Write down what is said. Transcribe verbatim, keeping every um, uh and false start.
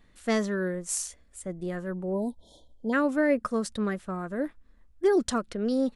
"Feathers," said the other boy, now very close to my father. "They'll talk to me.